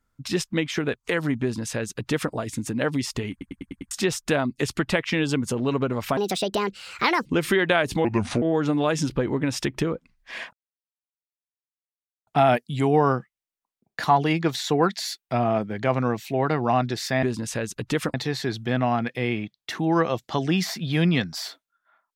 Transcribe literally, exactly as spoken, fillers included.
just make sure that every business has a different license in every state. It's just, um, it's protectionism. It's a little bit of a financial shakedown. I don't know. Live free or die. It's more than four words on the license plate. We're going to stick to it. Uh, your colleague of sorts, uh, the governor of Florida, Ron DeSantis, business has a different. DeSantis has been on a tour of police unions